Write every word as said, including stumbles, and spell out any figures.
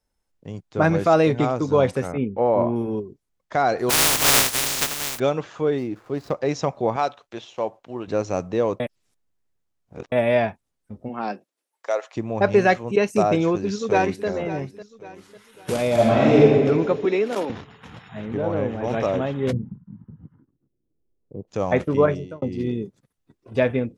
Mas Então, me mas você fala aí tem o que que tu razão, gosta, cara. assim, Ó, do... cara, eu não me engano, foi, foi só- é em São Conrado que o pessoal pula de asa delta. É, é, São Conrado. Cara, eu fiquei morrendo Apesar de que, assim, vontade tem de fazer outros isso aí, lugares também, cara. né? Ué, é maneiro. Eu nunca pulei, não. Fiquei Ainda não, morrendo de mas eu acho vontade. maneiro. Então, Aí tu gosta, então, e de, de aventura.